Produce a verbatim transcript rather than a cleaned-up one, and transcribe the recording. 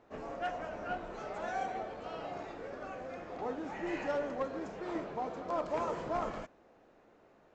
Work your speed, Jerry. Work your speed. Punch him up. Box, box.